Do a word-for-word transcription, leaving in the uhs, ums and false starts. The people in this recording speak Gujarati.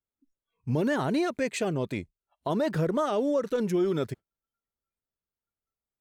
મને આની અપેક્ષા નહોતી. અમે ઘરમાં આવું વર્તન જોયું નથી.